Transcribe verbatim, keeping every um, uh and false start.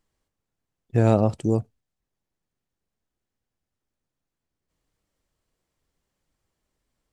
Ja, acht Uhr.